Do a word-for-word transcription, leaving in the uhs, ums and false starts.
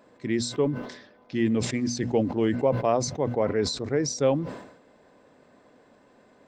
Cristo, que no fim se conclui com a Páscoa, com a ressurreição.